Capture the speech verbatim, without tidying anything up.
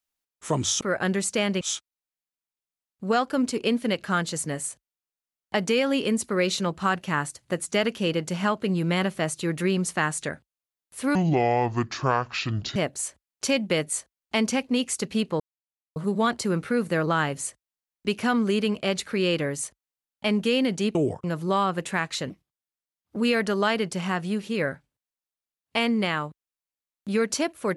From for understanding. Welcome to Infinite Consciousness, a daily inspirational podcast that's dedicated to helping you manifest your dreams faster through the law of attraction, tips, tidbits, and techniques to people who want to improve their lives, become leading-edge creators, and gain a deep understanding of law of attraction. We are delighted to have you here. And now, your tip for